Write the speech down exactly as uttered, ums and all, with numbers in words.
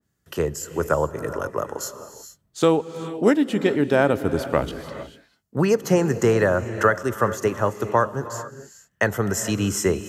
kids with elevated lead levels. So where did you get your data for this project? We obtained the data directly from state health departments and from the C D C.